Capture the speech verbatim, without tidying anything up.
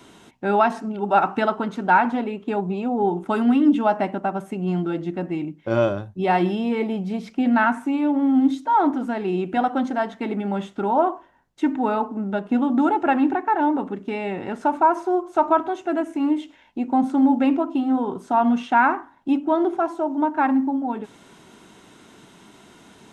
Eu acho que pela quantidade ali que eu vi, o- foi um índio até que eu estava seguindo a dica dele. Ah, E aí ele diz que nasce uns tantos ali. E pela quantidade que ele me mostrou, tipo, eu, aquilo dura para mim pra caramba, porque eu só faço, só corto uns pedacinhos e consumo bem pouquinho só no chá e quando faço alguma carne com molho.